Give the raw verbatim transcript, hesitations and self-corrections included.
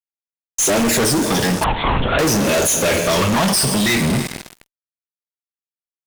Seine Versuche, den Kupfer- und Eisenerzbergbau neu zu beleben,